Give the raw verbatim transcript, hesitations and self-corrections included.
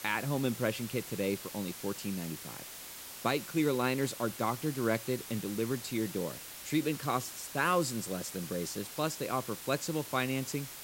at-home impression kit today for only fourteen ninety-five. Bite Clear aligners are doctor-directed and delivered to your door. Treatment costs thousands less than braces, plus they offer flexible financing